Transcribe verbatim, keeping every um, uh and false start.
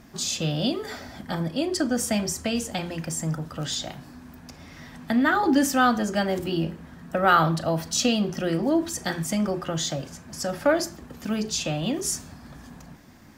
chain, and into the same space I make a single crochet. And now this round is gonna be a round of chain three loops and single crochets. So first three chains,